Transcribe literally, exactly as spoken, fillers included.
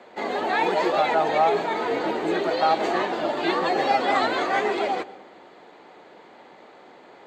वो चुकाता हुआ पूरे प्रताप से